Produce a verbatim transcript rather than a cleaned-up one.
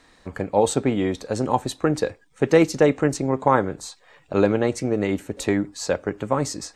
and can also be used as an office printer for day-to-day printing requirements, eliminating the need for two separate devices.